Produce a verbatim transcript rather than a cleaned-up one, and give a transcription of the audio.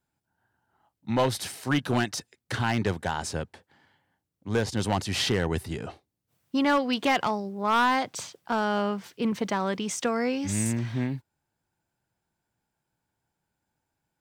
most frequent kind of gossip listeners want to share with you? You know, we get a lot of infidelity stories. Mm-hmm.